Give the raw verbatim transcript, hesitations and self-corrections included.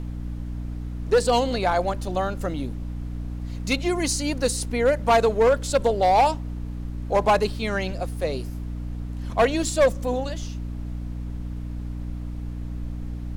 This only I want to learn from you. Did you receive the Spirit by the works of the law or by the hearing of faith? Are you so foolish?